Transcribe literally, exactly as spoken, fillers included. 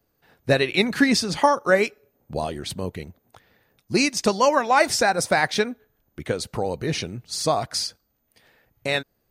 that it increases heart rate while you're smoking, leads to lower life satisfaction because prohibition sucks, and